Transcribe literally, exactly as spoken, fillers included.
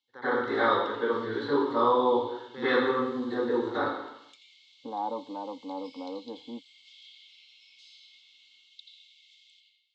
está retirado, pero me hubiese gustado verlo en el Mundial debutar. Claro, claro, claro, claro que sí.